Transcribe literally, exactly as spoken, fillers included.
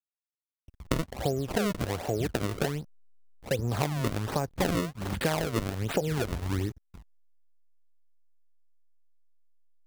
號風台好地風，紅磡聯發都而家橫風橫雨。